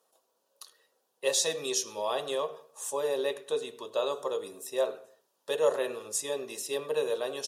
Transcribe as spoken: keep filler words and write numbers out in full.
Ese mismo año fue electo diputado provincial, pero renunció en diciembre del año